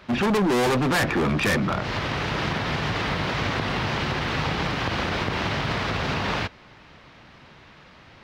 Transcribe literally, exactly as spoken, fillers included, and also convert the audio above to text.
through the wall of the vacuum chamber.